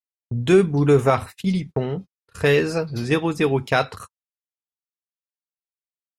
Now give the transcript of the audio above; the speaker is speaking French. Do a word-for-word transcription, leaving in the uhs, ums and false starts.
deux boulevard Philippon, treize, zéro zéro quatre,